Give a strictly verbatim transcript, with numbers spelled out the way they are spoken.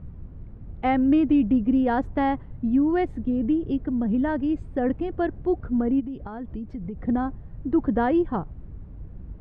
M A the degree आस्तै US गेदी इक महिला गी सड़कें पर भुक्ख मरी दी हालती च दिक्खना दुखदाई हा।